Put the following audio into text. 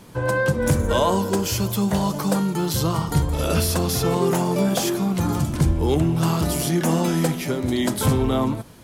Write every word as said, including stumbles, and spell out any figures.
آغوشتو واکن بزن احساس آرامش کنم، اونقدر زیبایی که میتونم